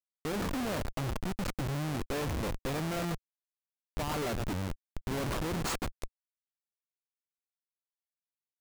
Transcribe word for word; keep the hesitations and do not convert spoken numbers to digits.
Έχουμε αυτή τη στιγμή εδώ έναν Paladin Warhorse